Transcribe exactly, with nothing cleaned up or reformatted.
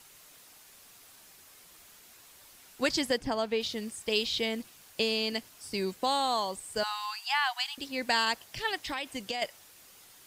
which is a television station in Sioux Falls. So yeah, waiting to hear back. Kind of tried to get